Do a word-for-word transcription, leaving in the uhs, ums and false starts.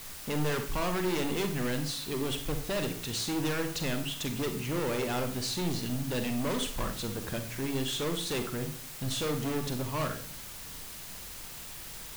In their poverty and ignorance, it was pathetic to see their attempts to get joy out of the season that in most parts of the country is so sacred and so dear to the heart.